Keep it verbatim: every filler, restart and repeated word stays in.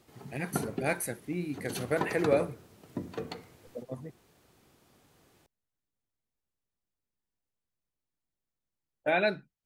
هكسب هكسب فيه كسبان حلو قوي. فاهم قصدي؟ فعلا.